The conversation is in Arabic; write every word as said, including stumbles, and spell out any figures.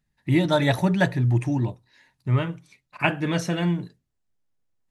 يقدر ياخد لك البطولة. تمام. حد مثلا